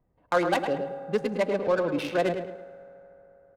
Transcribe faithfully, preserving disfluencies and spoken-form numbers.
are elected, this executive order will be shredded